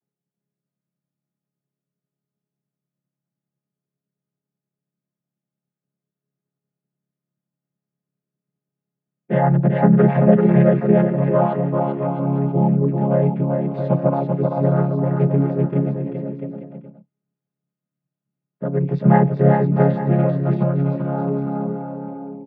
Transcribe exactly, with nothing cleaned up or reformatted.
يعني بحب الحاجات اللي هي فيها الرياضة والسفر عبر الزمن والحاجات اللي زي كده. طب انت سمعت زي